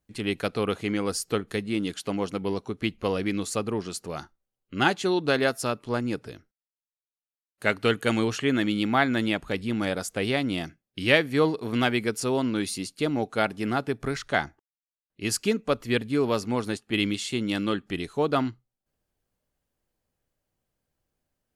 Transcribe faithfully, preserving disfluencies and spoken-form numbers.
которых имелось столько денег, что можно было купить половину Содружества, начал удаляться от планеты. Как только мы ушли на минимально необходимое расстояние, я ввел в навигационную систему координаты прыжка. Искин подтвердил возможность перемещения ноль переходом.